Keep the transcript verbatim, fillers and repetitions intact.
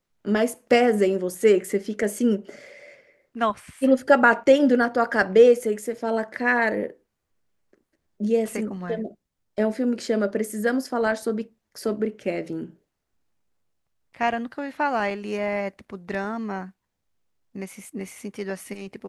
Mas pesa em você, que você fica assim, Nossa, aquilo fica batendo na tua cabeça e que você fala, cara, e é sei assim, como é. chama- é um filme que chama Precisamos Falar sobre, sobre Kevin. Cara, eu nunca ouvi falar. Ele é tipo drama, nesse, nesse sentido assim, tipo